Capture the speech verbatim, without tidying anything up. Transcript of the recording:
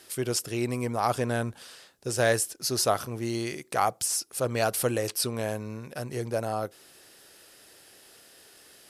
für das Training im Nachhinein. Das heißt, so Sachen wie, gab es vermehrt Verletzungen an irgendeiner